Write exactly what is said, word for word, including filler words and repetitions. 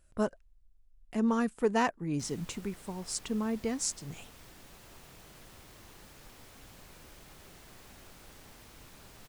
But am I for that reason to be false to my destiny?